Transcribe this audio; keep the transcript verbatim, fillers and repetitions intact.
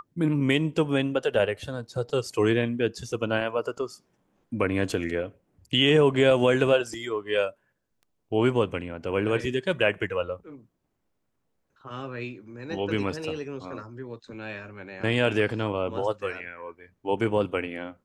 Main तो main बात है, डायरेक्शन अच्छा था, स्टोरी लाइन भी अच्छे से बनाया हुआ था, तो बढ़िया चल गया। ये हो गया, वर्ल्ड वार जी हो गया, वो भी बहुत बढ़िया था। वर्ल्ड वार अरे जी देखा, ब्रैड पिट वाला? हाँ भाई, मैंने वो तो भी देखा मस्त नहीं था। है लेकिन उसका हाँ, नाम भी बहुत सुना है यार मैंने यार। नहीं यार, देखना, वो बहुत मस्त है यार। बढ़िया है वो भी, वो भी बहुत बढ़िया है।